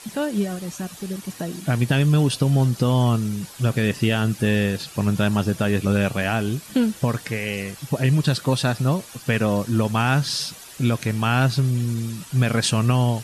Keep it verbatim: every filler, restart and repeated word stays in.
y ahora es Arthur el que está ahí. A mí también me gustó un montón lo que decía antes, por no entrar en más detalles, lo de Real, mm. porque hay muchas cosas, ¿no? Pero lo más, lo que más me resonó